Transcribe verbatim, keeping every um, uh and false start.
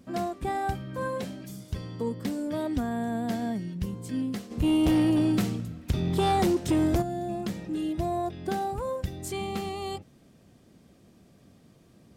のか僕は毎日研究にもっと